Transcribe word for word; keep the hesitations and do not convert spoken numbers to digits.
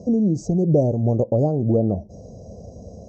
Nonyise ni ber mondo oyang' gweno.